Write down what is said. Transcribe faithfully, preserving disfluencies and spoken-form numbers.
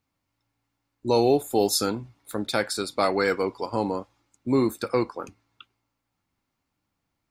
Lowell Fulson, from Texas by way of Oklahoma, moved to Oakland.